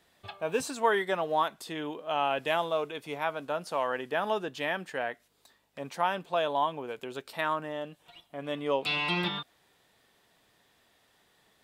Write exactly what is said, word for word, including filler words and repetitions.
Now this is where you're going to want to uh, download, if you haven't done so already, download the jam track and try and play along with it. There's a count in, and then you'll